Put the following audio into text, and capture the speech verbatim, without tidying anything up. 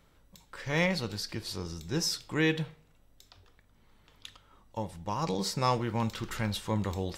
Okay, so this gives us this grid of bottles. Now we want to transform the whole